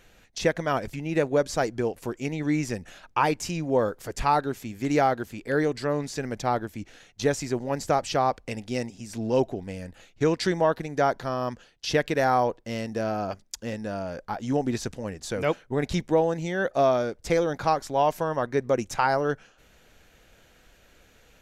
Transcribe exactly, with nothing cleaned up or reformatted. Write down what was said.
Check them out. If you need a website built for any reason, I T work, photography, videography, aerial drone cinematography, Jesse's a one-stop shop. And again, he's local, man. Hilltree Marketing dot com. Check it out, and uh, and uh, you won't be disappointed. So nope. We're going to keep rolling here. Uh, Taylor and Cox Law Firm, our good buddy Tyler.